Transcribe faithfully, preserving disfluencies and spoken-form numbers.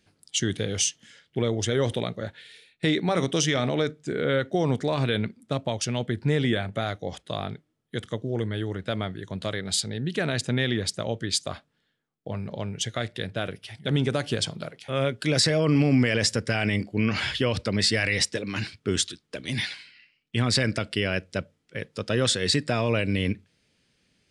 syytä, jos tulee uusia johtolankoja. Hei Marko, tosiaan olet koonnut Lahden tapauksen opit neljään pääkohtaan, jotka kuulimme juuri tämän viikon tarinassa. Niin mikä näistä neljästä opista on, on se kaikkein tärkein ja minkä takia se on tärkeä? Kyllä se on mun mielestä tämä niin kuin johtamisjärjestelmän pystyttäminen. Ihan sen takia, että, että tota, jos ei sitä ole, niin